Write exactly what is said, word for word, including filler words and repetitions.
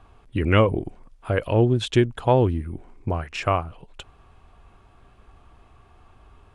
You know, I always did call you my child.